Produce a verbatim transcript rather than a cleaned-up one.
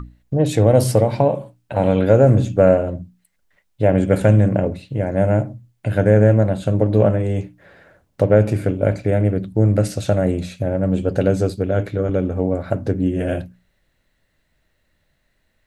ماشي. وانا الصراحة على الغدا مش ب... يعني مش بفنن قوي. يعني انا غدايا دايما عشان برضو انا ايه طبيعتي في الاكل، يعني بتكون بس عشان اعيش. يعني انا مش بتلذذ بالاكل ولا اللي هو حد بي